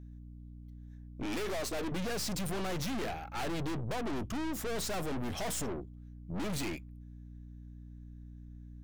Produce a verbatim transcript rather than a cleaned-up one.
Lagos na the biggest city for Nigeria and e dey bubble two four seven with hustle, music,